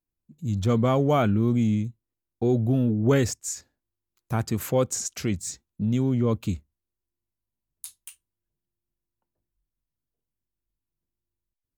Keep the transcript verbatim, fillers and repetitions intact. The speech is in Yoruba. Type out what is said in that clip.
ìjọba wà lórí ogún West thirty-fourth Street, New York.